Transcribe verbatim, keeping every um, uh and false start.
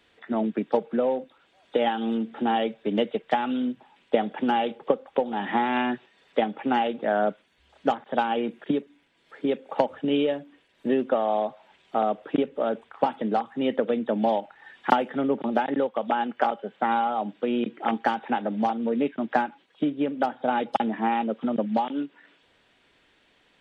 ក្នុងពិភពលោកទាំងផ្នែកពាណិជ្ជកម្មទាំងផ្នែកផ្គត់ផ្គង់អាហារទាំងផ្នែកដោះស្រាយភាពភាពខុសគ្នាឬក៏ភាពខ្វះចន្លោះគ្នាទៅវិញទៅមកហើយក្នុងនោះផងដែរលោកក៏បានកោតសរសើរអំពីអង្គការថ្នាក់តំបន់មួយនេះក្នុងការព្យាយាមដោះស្រាយបញ្ហានៅក្នុងតំបន់